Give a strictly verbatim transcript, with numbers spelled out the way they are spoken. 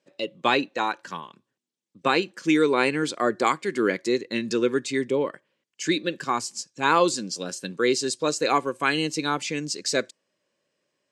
at Byte dot com. Byte clear aligners are doctor-directed and delivered to your door. Treatment costs thousands less than braces, plus they offer financing options, except